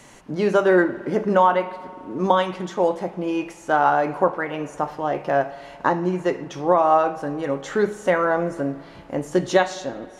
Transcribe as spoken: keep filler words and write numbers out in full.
use other hypnotic mind control techniques, uh, incorporating stuff like uh, amnesic drugs and, you know, truth serums and, and suggestions.